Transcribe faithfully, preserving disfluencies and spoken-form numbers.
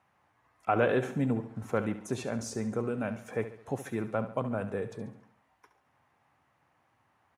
Alle elf Minuten verliebt sich ein Single in ein Fake-Profil beim Online-Dating.